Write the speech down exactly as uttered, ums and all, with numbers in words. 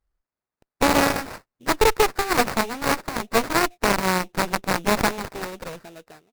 Yo creo que es como seguimos con el tema, pero pues yo también estoy trabajando acá, ¿no?